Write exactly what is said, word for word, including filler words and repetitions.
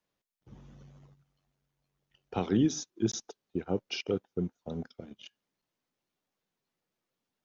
Paris ist die Hauptstadt von Frankreich.